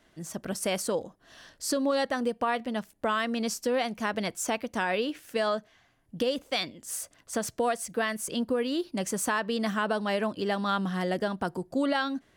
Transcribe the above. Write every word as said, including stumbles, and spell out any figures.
sa proseso. Sumulat ang Department of Prime Minister and Cabinet Secretary Phil Gaethens sa Sports Grants Inquiry, nagsasabi na habang mayroong ilang mga mahalagang pagkukulang,